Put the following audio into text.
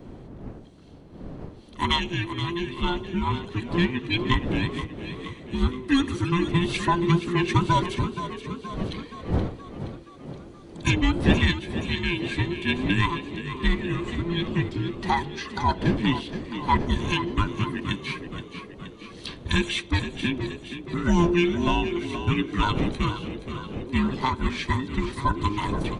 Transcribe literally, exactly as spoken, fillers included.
Expecting moving along very bloody you have a shelter from the night.